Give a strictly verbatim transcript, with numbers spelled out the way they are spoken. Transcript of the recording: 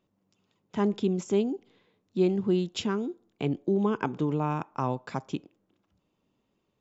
Tan Kim Seng Yan Hui Chang and Umar Abdullah Al Khatib